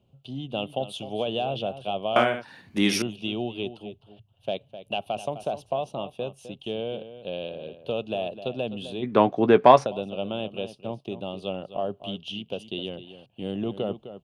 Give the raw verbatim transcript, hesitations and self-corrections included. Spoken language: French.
puis dans le fond, tu voyages à travers des jeux vidéo rétro. Fait que la façon que ça se passe, en fait, c'est que euh, tu as de la, t'as de la musique. Donc, au départ, ça donne vraiment l'impression que tu es dans un R P G parce qu'il y a un, il y a un look un,